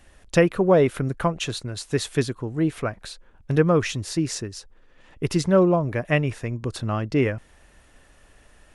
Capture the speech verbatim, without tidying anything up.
Take away from the consciousness this physical reflex, and emotion ceases. It is no longer anything but an idea.